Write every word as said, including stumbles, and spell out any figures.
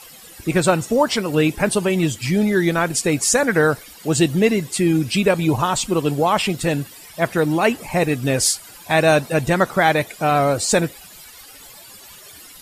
Because unfortunately, Pennsylvania's junior United States Senator was admitted to G W Hospital in Washington after lightheadedness at a, a Democratic uh, Senate